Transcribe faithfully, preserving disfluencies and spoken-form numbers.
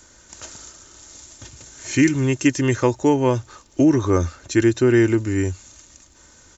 фильм никиты михалкова урга территория любви